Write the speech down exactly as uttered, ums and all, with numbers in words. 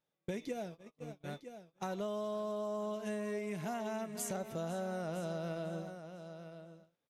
بگم الا ای هم سفر